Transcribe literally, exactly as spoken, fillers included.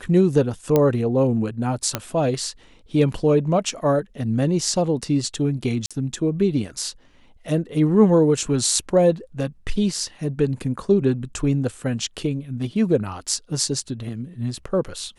knew that authority alone would not suffice, he employed much art and many subtleties to engage them to obedience, and a rumor which was spread that peace had been concluded between the French king and the Huguenots assisted him in his purpose.